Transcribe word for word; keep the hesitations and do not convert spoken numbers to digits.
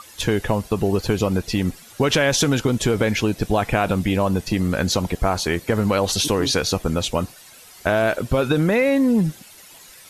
too comfortable with who's on the team, which I assume is going to eventually lead to Black Adam being on the team in some capacity, given what else the story sets up in this one. Uh, but the main